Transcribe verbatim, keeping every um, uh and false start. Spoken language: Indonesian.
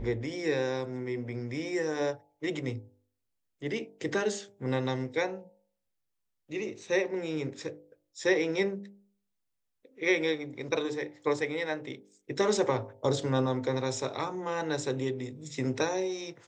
Jaga dia, membimbing dia. Jadi gini, jadi kita harus menanamkan. Jadi saya mengingin, saya, saya ingin, eh, nggak, ntar dulu saya, kalau saya ingin nanti, kita harus apa? Harus menanamkan rasa aman, rasa dia di- dicintai,